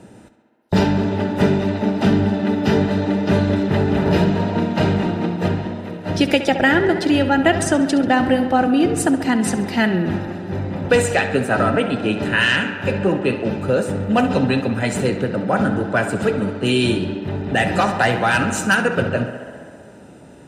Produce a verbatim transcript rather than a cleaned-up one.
ជាកិច្ចចាប់ផ្ដើមលោកជ្រាវវណ្ណរិទ្ធសូមជូនដើមរឿងព័ត៌មានសំខាន់សំខាន់បេសកជនសារ៉ានិចនិយាយថាកិច្ចព្រមព្រៀងអ៊ូខឺសមិនគម្រាមកំហែងស្ថិរភាពតំបន់ឥណ្ឌូប៉ាស៊ីហ្វិកនោះទេដែលកោះតៃវ៉ាន់ស្នើរឹតបន្តឹង